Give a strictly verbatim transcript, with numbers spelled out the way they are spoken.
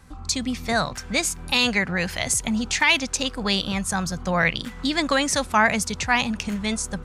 to be filled. This angered Rufus, and he tried to take away Anselm's authority, even going so far as to try and convince the